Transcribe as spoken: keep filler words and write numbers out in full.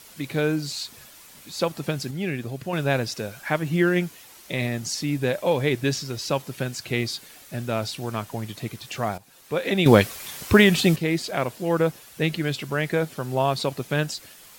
because self-defense immunity, the whole point of that is to have a hearing and see that, oh, hey, this is a self-defense case, and thus we're not going to take it to trial. But anyway, pretty interesting case out of Florida. Thank you, Mister Branca from Law of Self-Defense.